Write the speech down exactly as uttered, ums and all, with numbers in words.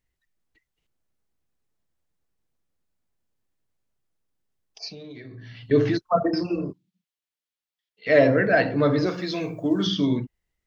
Sim, eu, eu fiz uma vez um. É, é verdade. Uma vez eu fiz um curso